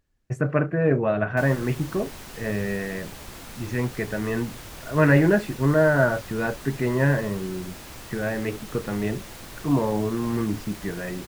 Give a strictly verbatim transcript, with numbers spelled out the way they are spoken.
Esta parte de Guadalajara en México, eh, dicen que también, bueno, hay una, ci- una ciudad pequeña en Ciudad de México también, es como un municipio de ahí,